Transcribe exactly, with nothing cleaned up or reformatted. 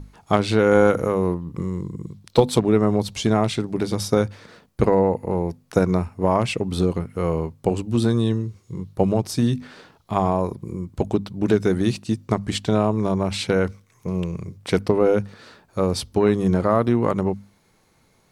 a že to, co budeme moct přinášet, bude zase pro ten váš obzor povzbuzením, pomocí, a pokud budete vy chtít, napište nám na naše chatové spojení na rádiu, anebo